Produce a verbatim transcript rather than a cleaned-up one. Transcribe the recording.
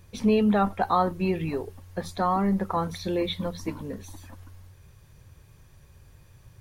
It is named after Albireo, a star in the constellation of Cygnus.